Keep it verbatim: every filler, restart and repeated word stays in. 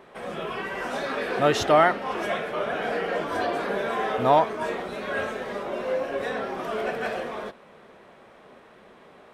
No start. Not.